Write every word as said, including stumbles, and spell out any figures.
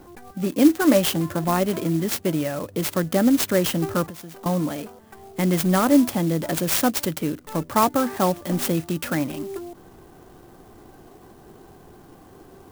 The information provided in this video is for demonstration purposes only and is not intended as a substitute for proper health and safety training.